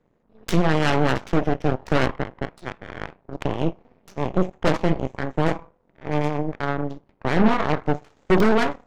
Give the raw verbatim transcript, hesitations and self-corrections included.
Yeah, yeah, yeah, true, true, true, correct, correct, correct. Okay, uh, this question is answered. And um, one more of the civil one.